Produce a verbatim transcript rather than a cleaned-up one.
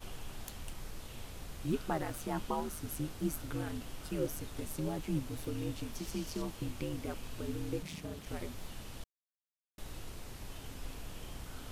Ìyípadà sí apá òsì sí East Grand kí o sì tẹ̀síwájú ibùsọ̀ méjì títí tí ó fi dé ìdàpọ̀ pẹ̀lú Lakeshore Drive.